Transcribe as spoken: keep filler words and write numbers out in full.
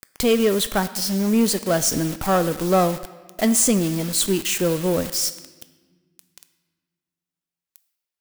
Octavia was practicing a music lesson in the parlor below and singing in a sweet, shrill voice.